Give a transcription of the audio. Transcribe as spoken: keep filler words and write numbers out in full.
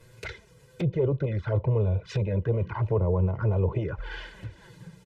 Y quiero utilizar como la siguiente metáfora o analogía.